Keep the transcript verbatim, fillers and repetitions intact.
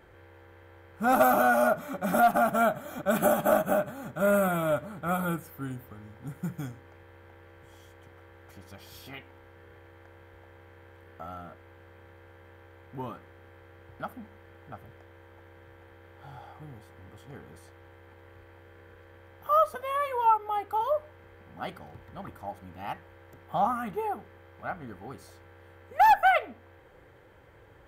That's pretty funny. Piece of shit. Uh, what? Nothing. Nothing. Where is English? Here it is. Oh, so there you are, Michael. Michael? Nobody calls me that. Oh, I do. What happened to your voice? Nothing!